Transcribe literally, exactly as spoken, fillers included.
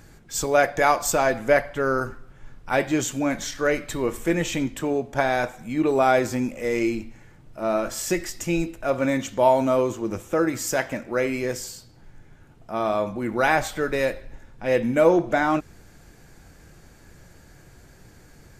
select outside vector. I just went straight to a finishing tool path utilizing a uh, sixteenth of an inch ball nose with a thirty second radius. Uh, we rastered it. I had no bound.